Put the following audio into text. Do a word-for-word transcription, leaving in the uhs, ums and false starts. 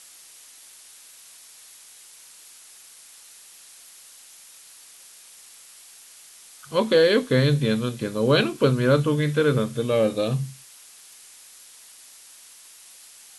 Ok, ok, entiendo, entiendo. Bueno, pues mira tú qué interesante, la verdad.